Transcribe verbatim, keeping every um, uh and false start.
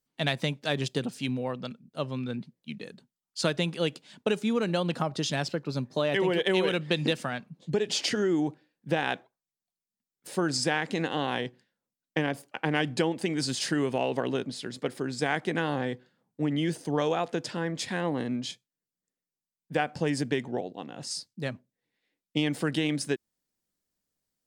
And I think I just did a few more than of them than you did. So I think like, but if you would have known the competition aspect was in play, I it think would, it, it would have been different. But it's true that for Zach and I, and I and I don't think this is true of all of our listeners, but for Zach and I, when you throw out the time challenge, that plays a big role on us. Yeah. And for games that